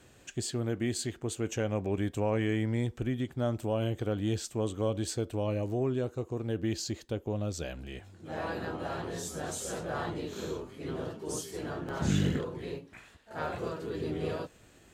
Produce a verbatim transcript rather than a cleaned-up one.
ki si v nebesih posvečeno bodi tvoje ime, pridi k nam tvoje kraljestvo, zgodi se tvoja volja, kakor v nebesih, tako na zemlji. Daj nam danes naš vsakdanji kruh in odpusti nam naše dolge, kakor tudi mi